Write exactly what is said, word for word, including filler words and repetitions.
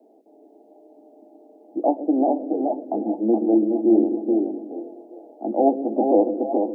He often lectured on his midway experiences and authored the book, the book